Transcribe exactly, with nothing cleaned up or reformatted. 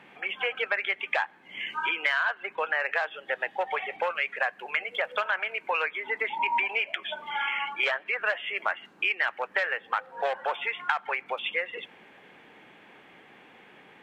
Μισθοί και ευεργετικά. Είναι άδικο να εργάζονται με κόπο και πόνο οι κρατούμενοι και αυτό να μην υπολογίζεται στην ποινή τους. Η αντίδρασή μας είναι αποτέλεσμα κόπωσης από υποσχέσεις